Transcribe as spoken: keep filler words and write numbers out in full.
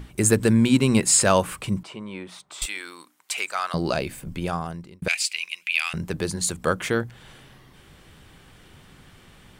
is that the meeting itself continues to take on a life beyond investing and beyond the business of Berkshire.